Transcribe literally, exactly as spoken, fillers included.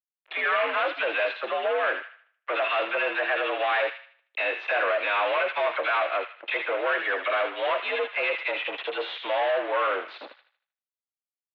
to your own husbands as to the Lord. For the husband is the head of the wife, et cetera. Now, I want to talk about a particular word here, but I want you to pay attention to the small words.